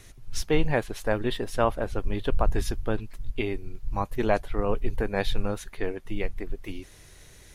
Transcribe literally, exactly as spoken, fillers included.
Spain has established itself as a major participant in multilateral international security activities.